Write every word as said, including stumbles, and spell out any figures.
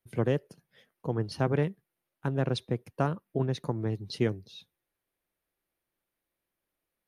En floret, com en sabre, han de respectar unes convencions.